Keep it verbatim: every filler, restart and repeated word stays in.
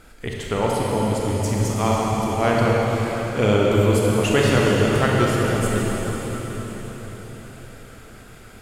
echt schwer rauszukommen, das Medizin ist rar und so weiter. Äh, du wirst immer schwächer, wenn du krank bist, du kannst nicht